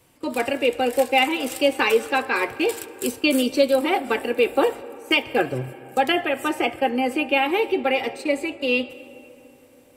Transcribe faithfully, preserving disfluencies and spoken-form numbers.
तो butter paper को क्या है, इसके साइज का काट के इसके नीचे जो है बटर पेपर सेट कर दो। बटर पेपर सेट करने से क्या है कि बड़े अच्छे से केक